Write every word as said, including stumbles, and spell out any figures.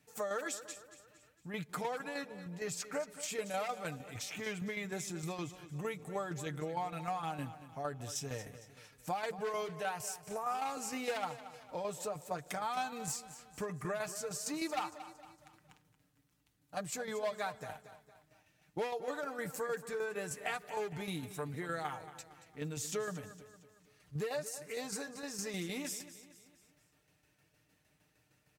First, recorded description of, and excuse me, this is those Greek words that go on and on and hard to say. Fibrodysplasia ossificans progressiva. I'm sure you all got that. Well, we're going to refer to it as F O B from here out in the sermon. This is a disease